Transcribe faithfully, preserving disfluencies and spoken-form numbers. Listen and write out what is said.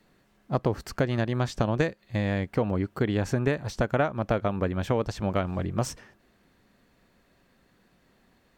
あとふつかになりましたので、えー、今日もゆっくり休んで明日からまた頑張りましょう。私も頑張ります。